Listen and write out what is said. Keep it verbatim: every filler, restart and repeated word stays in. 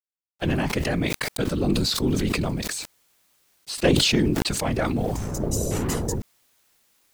and an academic at the London School of Economics. Stay tuned to find out more.